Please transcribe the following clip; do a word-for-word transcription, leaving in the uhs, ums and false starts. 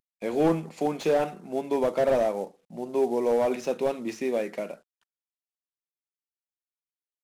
Egun, funtsean, mundu bakarra dago, mundu globalizatuan bizi baikara.